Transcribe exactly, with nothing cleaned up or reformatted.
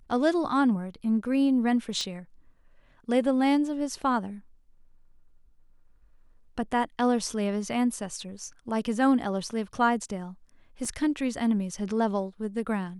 A little onward, in green Renfrewshire, lay the lands of his father. But that Ellerslie of his ancestors, like his own Ellerslie of Clydesdale, his country's enemies had levelled with the ground.